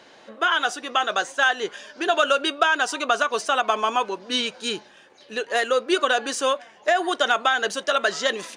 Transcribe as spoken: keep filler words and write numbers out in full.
bana soki bana basali bino bolobi bana soki baza ko sala ba mama bobiki lobi ko na biso e wuta na bana na biso tala ba jeune